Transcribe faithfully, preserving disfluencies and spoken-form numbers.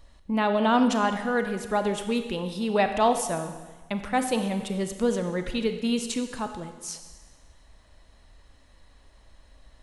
Now when Amjad heard his brothers weeping, he wept also, and pressing him to his bosom repeated these two couplets.